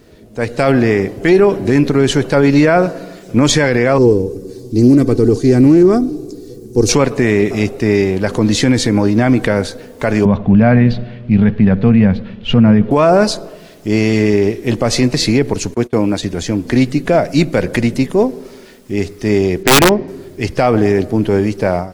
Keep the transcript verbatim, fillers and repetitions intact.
Está estable, pero dentro de su estabilidad no se ha agregado ninguna patología nueva. Por suerte, este, las condiciones hemodinámicas, cardiovasculares y respiratorias son adecuadas. Eh, el paciente sigue, por supuesto, en una situación crítica, hipercrítico, este, pero estable desde el punto de vista